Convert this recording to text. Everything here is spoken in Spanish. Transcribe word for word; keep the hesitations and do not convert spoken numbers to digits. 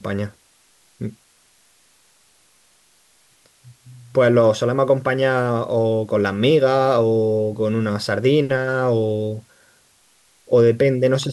España. Pues lo solemos acompañar o con las migas o con una sardina o, o depende, no sé.